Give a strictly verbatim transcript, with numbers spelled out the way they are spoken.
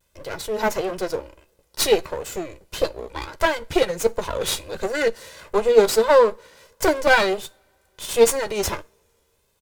讲述他才用这种借口去骗我嘛。当然骗人是不好的行为，可是我觉得有时候站在学生的立场，